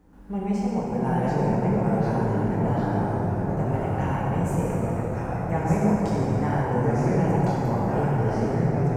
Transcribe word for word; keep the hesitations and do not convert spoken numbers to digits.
มันไม่ใช่หมดเวลาแล้วไม่หมดเวลาแต่มันยังถ่ายไม่เสร็จยังไม่หมดคิวหน้าเลยยังไม่ได้ทำก่อนได้เลย